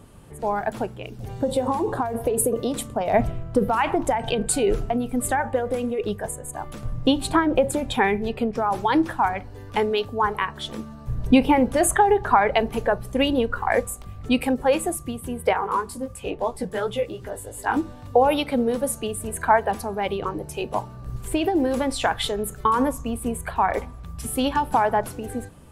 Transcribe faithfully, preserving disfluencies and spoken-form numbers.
for a quick game. Put your home card facing each player, divide the deck in two, and you can start building your ecosystem. Each time it's your turn, you can draw one card and make one action. You can discard a card and pick up three new cards. You can place a species down onto the table to build your ecosystem, or you can move a species card that's already on the table. See the move instructions on the species card to see how far that species